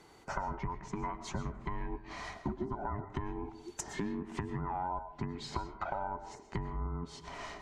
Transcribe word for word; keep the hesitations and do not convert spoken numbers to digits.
Projects and that sort of thing, which is a hard thing to figure out. There's some costs, there's